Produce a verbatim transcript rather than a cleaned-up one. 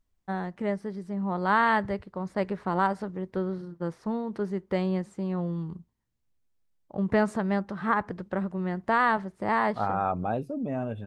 a criança desenrolada, que consegue falar sobre todos os assuntos e tem assim um, um pensamento rápido para argumentar, você acha? Ah, mais ou menos,